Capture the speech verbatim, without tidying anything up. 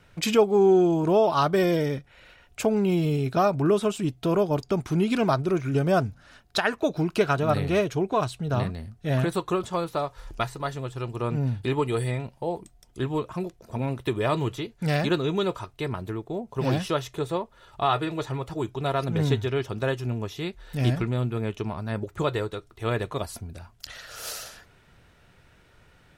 정치적으로 아베 총리가 물러설 수 있도록 어떤 분위기를 만들어주려면 짧고 굵게 가져가는 네. 게 좋을 것 같습니다. 네네. 예. 그래서 그런 차원에서 말씀하신 것처럼 그런 음. 일본 여행, 어, 일본 한국 관광객 때 왜 안 오지? 네. 이런 의문을 갖게 만들고 그런 걸 네. 이슈화시켜서 아, 아베 정부가 잘못하고 있구나라는 음. 메시지를 전달해 주는 것이 네. 이 불매운동의 좀 하나의 목표가 되어, 되어야 될 것 같습니다.